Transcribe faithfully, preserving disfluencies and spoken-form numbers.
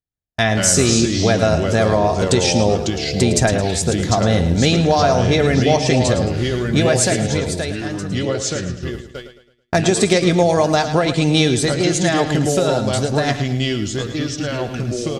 and, and see, see whether, whether there are there additional, are additional details that come in. Meanwhile, here in Washington, here in U S Secretary of State Anthony U S Secretary of State. And just to get you more on that breaking news, it is now confirmed that there... Breaking news, it is now confirmed.